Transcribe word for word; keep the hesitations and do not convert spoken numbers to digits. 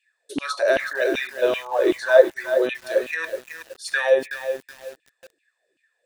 supposed to accurately know exactly when to hit stage